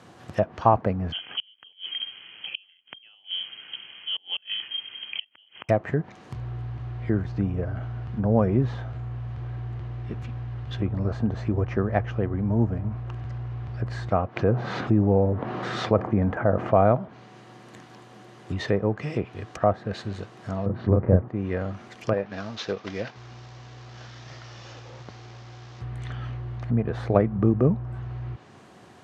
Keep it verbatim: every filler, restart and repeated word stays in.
That popping is captured. Here's the uh, noise, if you, so you can listen to see what you're actually removing. Let's stop this. We will select the entire file. We say OK. It processes it. Now let's look at the, uh, let's play it now and see what we get. I made a slight boo-boo.